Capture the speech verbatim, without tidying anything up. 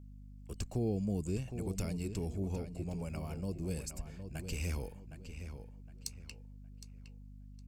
Utuko umuthi ni gutanyitwo huho kuma mwena wa northwest na kiheho.